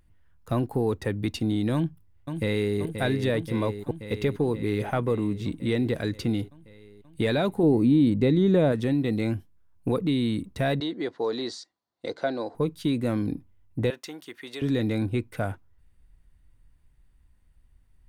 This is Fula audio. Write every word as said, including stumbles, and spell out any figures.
kanko tabbitini non e aljaki makko e tefoɓe habaruji yande altine. Yalako yi dalila jonde nden waɗi taadiɓe police e Kano hokki gam dartinki fijirle nden hikka.